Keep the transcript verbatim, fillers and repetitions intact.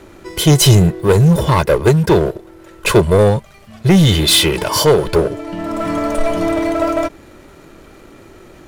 贴近文化的温度，触摸历史的厚度。